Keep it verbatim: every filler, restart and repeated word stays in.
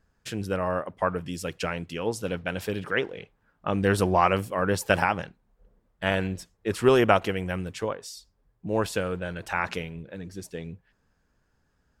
that are a part of these like giant deals that have benefited greatly. Um, there's a lot of artists that haven't. And it's really about giving them the choice more so than attacking an existing